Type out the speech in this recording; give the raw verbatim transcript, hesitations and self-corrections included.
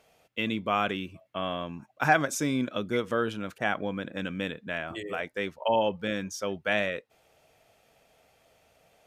anybody. Um, I haven't seen a good version of Catwoman in a minute now. Yeah. Like they've all been so bad.